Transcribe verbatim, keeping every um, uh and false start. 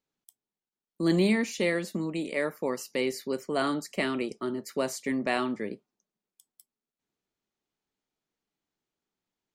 Lanier shares Moody Air Force Base with Lowndes County on its western boundary.